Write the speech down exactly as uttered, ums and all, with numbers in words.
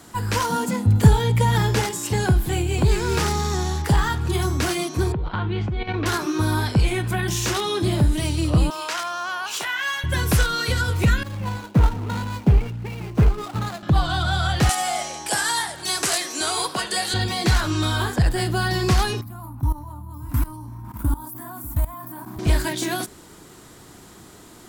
Хочу